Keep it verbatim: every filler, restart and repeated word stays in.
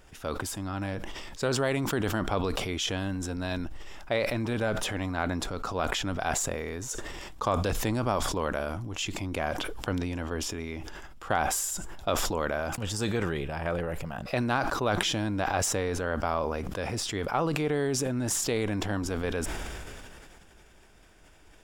focusing on it. So I was writing for different publications, and then I ended up turning that into a collection of essays called The Thing About Florida, which you can get from the University Press of Florida. Which is a good read. I highly recommend. And that collection, the essays are about like the history of alligators in this state in terms of it as